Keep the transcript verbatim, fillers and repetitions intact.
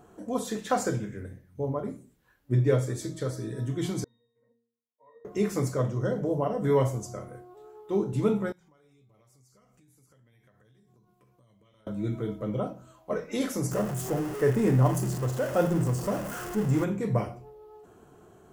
वो शिक्षा से रिलेटेड है, वो हमारी विद्या से, शिक्षा से, एजुकेशन से। एक संस्कार जो है वो हमारा विवाह संस्कार है। तो जीवन पर्यंत हमारे ये बारह संस्कार, तीन संस्कार मैंने कहा पहले, बारह जीवन पर्यंत पंद्रह, और एक संस्कार जिसको हम कहते हैं, नाम से स्पष्ट है, अंतिम संस्कार, तो जीवन के बाद।